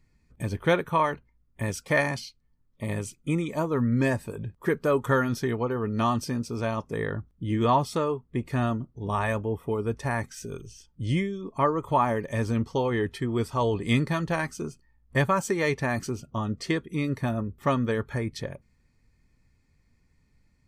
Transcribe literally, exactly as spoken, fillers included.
as a credit card, as cash, as any other method, cryptocurrency or whatever nonsense is out there, you also become liable for the taxes. You are required as an employer to withhold income taxes, F I C A taxes on tip income from their paycheck.